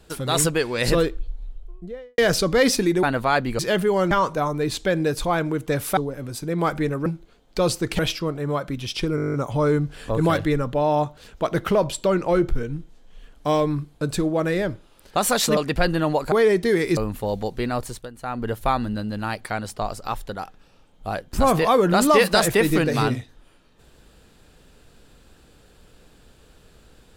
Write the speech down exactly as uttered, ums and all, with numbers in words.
That's me. a bit weird. So, yeah, yeah. So basically, the kind of vibe you got. Everyone countdown, they spend their time with their family or whatever. So they might be in a room, does the restaurant, they might be just chilling at home, okay. They might be in a bar, but the clubs don't open um, until one a.m. That's actually so, depending on what the way they do it is going for, but being able to spend time with the fam and then the night kind of starts after that. Like, that's, Bruv, I would that's love di- that that's if different, they did that man. Here.